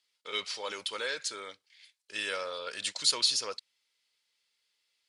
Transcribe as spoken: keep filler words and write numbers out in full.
euh, pour aller aux toilettes. euh, et, euh, et du coup, ça aussi, ça va